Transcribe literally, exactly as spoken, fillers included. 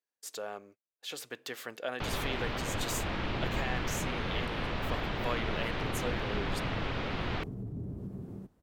Just, um, it's just a bit different, and I just feel like just, just I can't see any fucking viable end inside of it.